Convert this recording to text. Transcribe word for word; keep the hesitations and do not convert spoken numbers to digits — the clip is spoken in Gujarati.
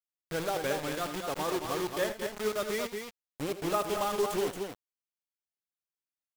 છેલ્લા બે મહિનાથી તમારું ભાડું કેમ ચૂકવ્યું નથી? હું ખુલાસો માંગુ છું.